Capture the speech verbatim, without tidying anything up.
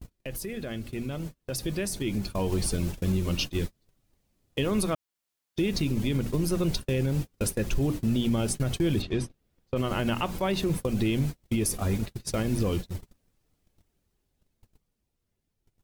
Erzähl deinen Kindern, dass wir deswegen traurig sind, wenn jemand stirbt. In unserer bestätigen wir mit unseren Tränen, dass der Tod niemals natürlich ist, sondern eine Abweichung von dem, wie es eigentlich sein sollte.